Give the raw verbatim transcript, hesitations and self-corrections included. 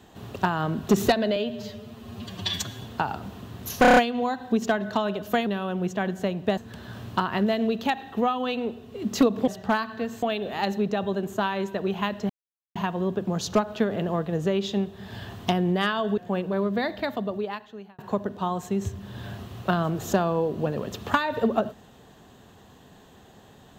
um, disseminate uh, framework. We started calling it framework, and we started saying best. Uh, and then we kept growing to a best practice point as we doubled in size that we had to have a little bit more structure and organization. And now we're at a point where we're very careful, but we actually have corporate policies. Um, so whether it's private, uh,